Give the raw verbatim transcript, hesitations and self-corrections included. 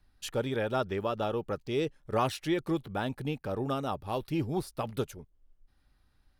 કરી રહેલા દેવાદારો પ્રત્યે રાષ્ટ્રીયકૃત બેંકની કરુણાના અભાવથી હું સ્તબ્ધ છું.